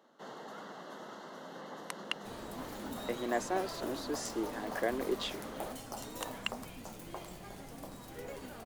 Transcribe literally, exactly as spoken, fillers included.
Ahinasan nson nso si ankra no ekyir.